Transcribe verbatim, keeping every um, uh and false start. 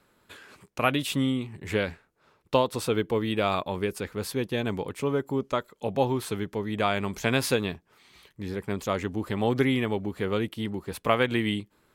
tradiční, že to, co se vypovídá o věcech ve světě nebo o člověku, tak o Bohu se vypovídá jenom přeneseně. Když řekneme třeba, že Bůh je moudrý, nebo Bůh je veliký, Bůh je spravedlivý,